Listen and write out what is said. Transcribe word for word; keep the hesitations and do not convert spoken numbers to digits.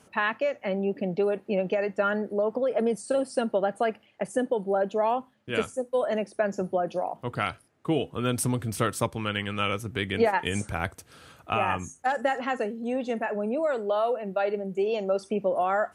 packet and you can do it, you know, get it done locally. I mean, it's so simple. That's like a simple blood draw. Yeah. It's a simple, inexpensive blood draw. Okay, cool. And then someone can start supplementing, and that has a big in- yes. impact. Um, yes, that, that has a huge impact. When you are low in vitamin D, and most people are,